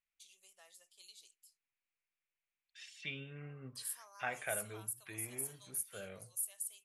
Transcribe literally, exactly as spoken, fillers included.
de verdade daquele jeito. Sim. De falar, ai, ai, cara, sei meu lá, se estão Deus do mostrando os céu. tempos, você aceita